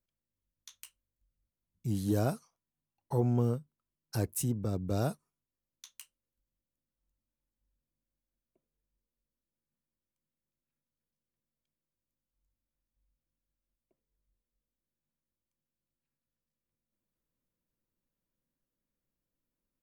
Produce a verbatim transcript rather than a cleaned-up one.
ìyá, ọmọ àti bàbá.